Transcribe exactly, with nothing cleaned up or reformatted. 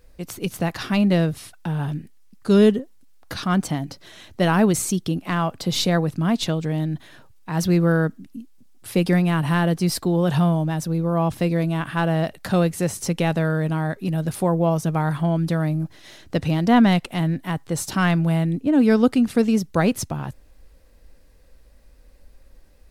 It's it's that kind of um, good content that I was seeking out to share with my children as we were figuring out how to do school at home, as we were all figuring out how to coexist together in our, you know, the four walls of our home during the pandemic. And at this time when, you know, you're looking for these bright spots.